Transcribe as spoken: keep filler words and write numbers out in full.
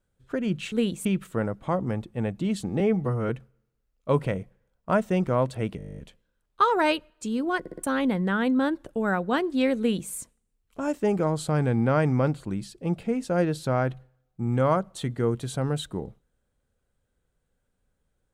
Pretty cheap for an apartment in a decent neighborhood. Okay, I think I'll take it. All right, do you want to sign a nine-month or a one-year lease? I think I'll sign a nine-month lease in case I decide not to go to summer school.